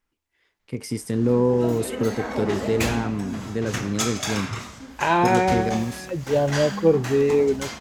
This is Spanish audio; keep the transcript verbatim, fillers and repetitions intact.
que existen los protectores de la, mm, de las líneas del tiempo. Por lo que, Ah, digamos, ya me acordé, unos